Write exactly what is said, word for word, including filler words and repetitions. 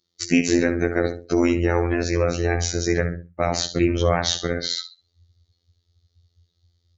Els dits eren de cartó i llaunes i les llances eren pals prims o aspres.